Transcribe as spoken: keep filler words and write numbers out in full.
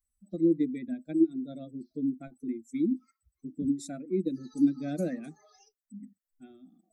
perlu dibedakan antara hukum taklifi, hukum syar'i dan hukum negara ya.